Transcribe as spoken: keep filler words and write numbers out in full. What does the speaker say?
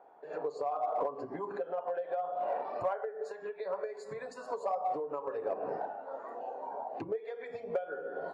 को साथ कंट्रीब्यूट करना पड़ेगा, प्राइवेट सेक्टर के हमें एक्सपीरियंसेस को साथ जोड़ना पड़ेगा टू मेक एवरीथिंग बेटर।